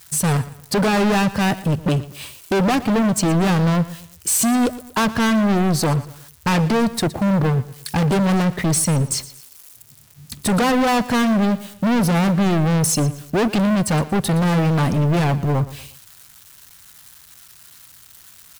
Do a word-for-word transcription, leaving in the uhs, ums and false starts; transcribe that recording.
asaa tụgharịa aka ekpe ịgba kilomita iri anọ si aka nri ụzọ Ade Tokunbo Ademola Crescent tụgharịa aka nri n'ụzọ Agụ iri isi ruo kilomita otu narị na iri abụọ